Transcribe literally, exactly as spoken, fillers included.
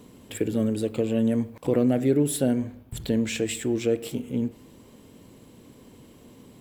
twierdzonym zakażeniem koronawirusem, w tym sześciu łóżek